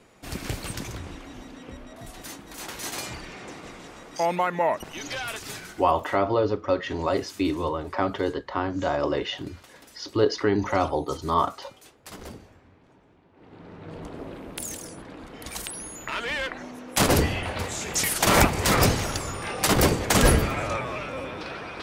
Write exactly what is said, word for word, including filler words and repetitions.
On my mark. You got it. While travelers approaching light speed will encounter the time dilation, split stream travel does not. I'm here.